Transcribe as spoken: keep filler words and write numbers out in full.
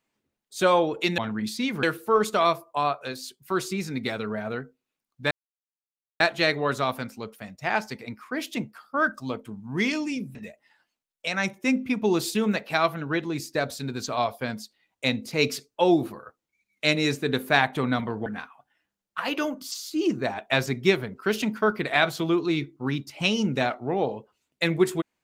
So in the one receiver, their first off, uh, first season together, rather, that, that Jaguars offense looked fantastic. And Christian Kirk looked really good. And I think people assume that Calvin Ridley steps into this offense and takes over and is the de facto number one now. I don't see that as a given. Christian Kirk could absolutely retain that role, and which would